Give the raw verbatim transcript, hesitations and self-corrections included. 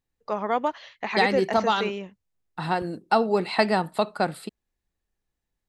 كهربا، الحاجات يعني طبعًا الأساسية. هن أول حاجة هنفكّر في